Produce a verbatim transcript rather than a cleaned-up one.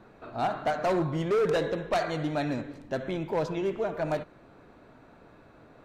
ha? Tak tahu bila dan tempatnya di mana, tapi engkau sendiri pun akan mati.